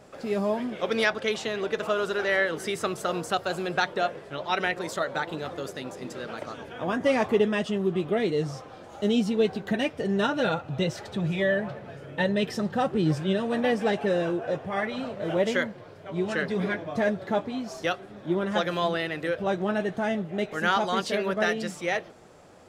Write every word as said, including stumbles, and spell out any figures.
To your home. Open the application, look at the photos that are there. You'll see some some stuff hasn't been backed up. It'll automatically start backing up those things into the iCloud. One thing I could imagine would be great is an easy way to connect another disk to here and make some copies. You know, when there's like a, a party, a wedding, sure. you want sure. to do ten copies. Yep. You want to plug have, them all in and do it. Plug one at a time. Make We're some not copies launching with that just yet.